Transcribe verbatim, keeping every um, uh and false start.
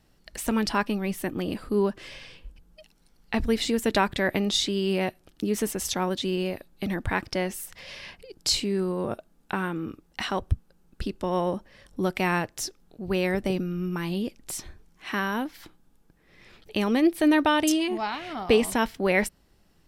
someone talking recently who, I believe she was a doctor, and she uses astrology in her practice to um, help people look at where they might have ailments in their body. Wow. Based off where